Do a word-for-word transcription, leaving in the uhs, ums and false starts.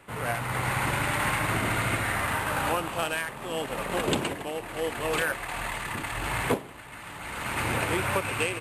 One ton axles and a full bolt loader. We put the data